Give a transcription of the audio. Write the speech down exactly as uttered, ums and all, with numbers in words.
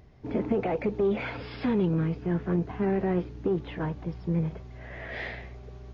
To think I could be sunning myself on Paradise Beach right this minute.